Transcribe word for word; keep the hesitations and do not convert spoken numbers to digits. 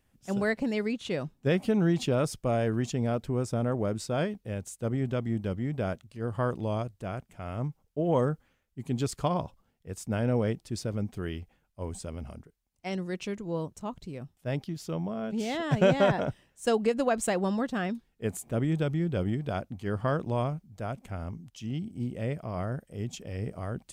And so where can they reach you? They can reach us by reaching out to us on our website. It's w w w dot gearhart law dot com, or you can just call. It's nine oh eight, two seven three, oh seven hundred. And Richard will talk to you. Thank you so much. Yeah, yeah. So give the website one more time. It's w w w dot gearhart law dot com, G E A R H A R